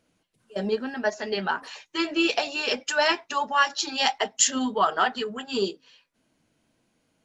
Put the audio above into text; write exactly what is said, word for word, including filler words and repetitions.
မေခွန်းနံပါတ်စနစ်မှာသင်ဒီအရေးအတွက်တိုးပွားခြင်းရဲ့အထူးပေါ့နော်ဒီဝိညာဉ်